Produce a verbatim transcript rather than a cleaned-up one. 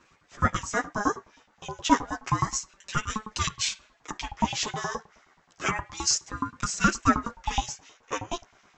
For example, in job workers can engage occupational therapists to assess their workplace and make